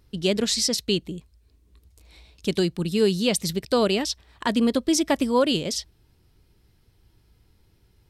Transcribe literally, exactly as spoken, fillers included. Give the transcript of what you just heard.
συγκέντρωση σε σπίτι. Και το Υπουργείο Υγείας της Βικτόριας αντιμετωπίζει κατηγορίες